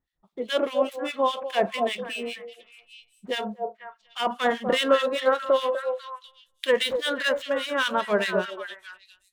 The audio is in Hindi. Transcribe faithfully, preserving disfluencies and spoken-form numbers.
इधर रूल्स भी बहुत कठिन है कि जब आप एंट्री लोगे ना तो ट्रेडिशनल ड्रेस में ही आना पड़ेगा।